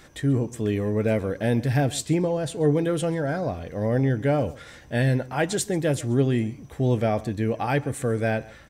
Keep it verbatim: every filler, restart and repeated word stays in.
two hopefully, or whatever, and to have SteamOS or Windows on your Ally or on your Go. And I just think that's really cool of Valve to do. I prefer that.